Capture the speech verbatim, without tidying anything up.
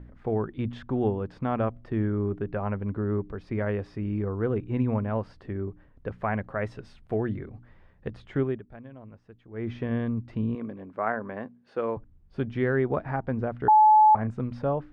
for each school. It's not up to the Donovan Group or C I S C or really anyone else to define a crisis for you. It's truly dependent on the situation, team, and environment. So, so Jerry, what happens after finds themselves